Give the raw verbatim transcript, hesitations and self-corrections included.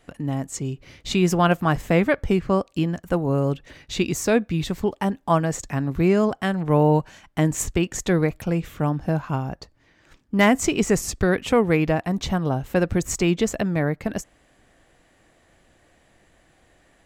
Nancy. She is one of my favorite people in the world. She is so beautiful and honest and real and raw and speaks directly from her heart. Nancy is a spiritual reader and channeler for the prestigious American